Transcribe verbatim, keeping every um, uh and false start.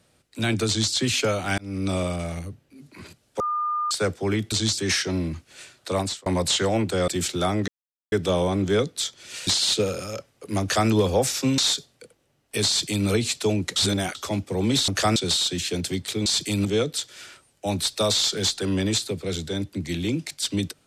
Nein, das ist sicher ein äh, der politischen Transformation, der relativ lange dauern wird. Es, äh, man kann nur hoffen, es in Richtung seiner Kompromiss kann es sich entwickeln in wird und dass es dem Ministerpräsidenten gelingt, mit